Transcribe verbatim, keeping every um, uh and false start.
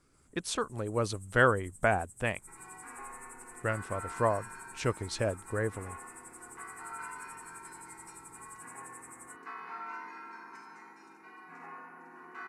It certainly was a very bad thing. Grandfather Frog shook his head gravely.